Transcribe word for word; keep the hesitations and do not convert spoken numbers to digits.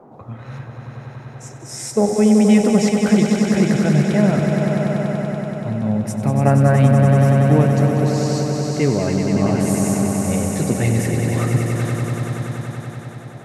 そういう意味で言うと、ま、しっかりしっかり書かなきゃ、あの、伝わらないので、そこはちゃんと知ってはいますね。ちょっと大変ですけど。